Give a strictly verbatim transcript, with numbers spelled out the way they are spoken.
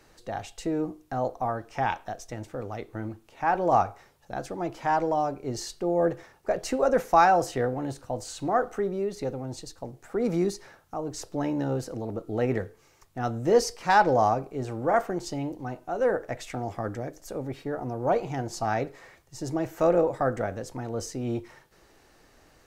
dash two L R cat. That stands for Lightroom Catalog. So that's where my catalog is stored. I've got two other files here. One is called Smart Previews. The other one is just called Previews. I'll explain those a little bit later. Now this catalog is referencing my other external hard drive that's over here on the right hand side. This is my photo hard drive. That's my LaCie